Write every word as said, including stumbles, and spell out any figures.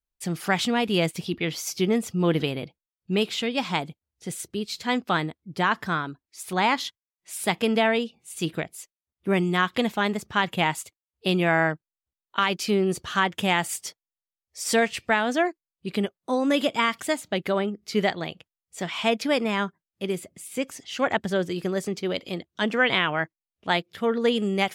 some fresh new ideas to keep your students motivated. Make sure you head to speechtimefun.com slash secondary secrets. You are not going to find this podcast in your iTunes podcast search browser. You can only get access by going to that link. So head to it now. It is six short episodes that you can listen to it in under an hour, like totally Netflix